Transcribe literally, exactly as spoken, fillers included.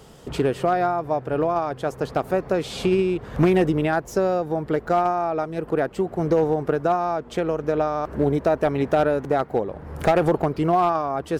Cireșoaia va prelua această ștafetă și mâine dimineață vom pleca la Miercurea Ciuc, unde o vom preda celor de la unitatea militară de acolo, care vor continua acest